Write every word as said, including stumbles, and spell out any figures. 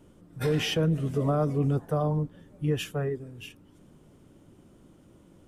deixando de lado o Natal e as feiras